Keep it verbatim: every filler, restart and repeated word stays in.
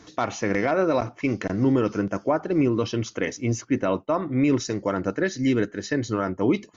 part segregada de la finca número trenta-quatre mil dos-cents tres, inscrita al tom mil cent quaranta-tres, llibre tres-cents noranta-vuit,